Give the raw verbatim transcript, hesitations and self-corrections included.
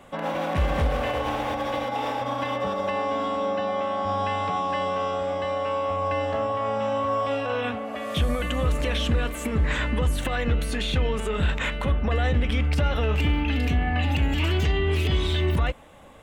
Junge, du hast ja Schmerzen, was für eine Psychose. Guck mal, eine Gitarre.